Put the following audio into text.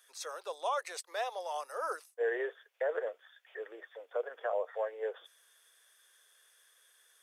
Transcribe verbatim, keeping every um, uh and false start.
concerned, the largest mammal on Earth. There is evidence, at least in Southern California, of